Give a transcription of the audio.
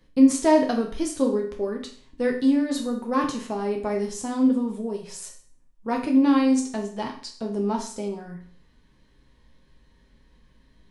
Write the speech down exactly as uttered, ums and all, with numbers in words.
Instead of a pistol report, their ears were gratified by the sound of a voice, recognized as that of the mustanger.